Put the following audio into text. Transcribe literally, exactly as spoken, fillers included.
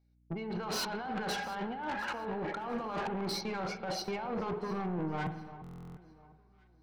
Dins del Senat d'Espanya fou vocal de la Comissió Especial d'Autonomia.